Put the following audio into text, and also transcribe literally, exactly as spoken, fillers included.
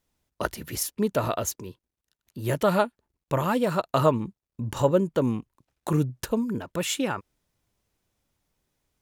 अतिविस्मितः अस्मि यतः प्रायः अहं भवन्तं क्रुद्धं न पश्यामि।